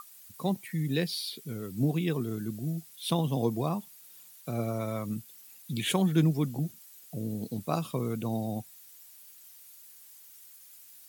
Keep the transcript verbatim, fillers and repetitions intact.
quand tu laisses euh, mourir le, le goût sans en reboire, euh, il change de nouveau de goût. On, on part euh, dans